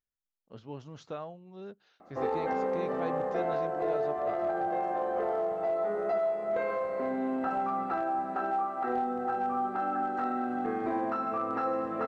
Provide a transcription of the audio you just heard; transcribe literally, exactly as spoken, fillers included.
As boas não estão. Quer dizer, quem é que, quem é que vai meter nas empregadas a prática?